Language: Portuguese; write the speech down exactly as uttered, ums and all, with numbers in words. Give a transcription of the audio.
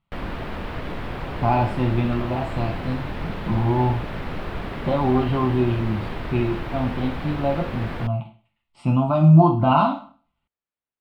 Cara, você veio no lugar certo, hein? Oh, até hoje eu vejo isso, porque é um trem que leva tempo, né? Você não vai mudar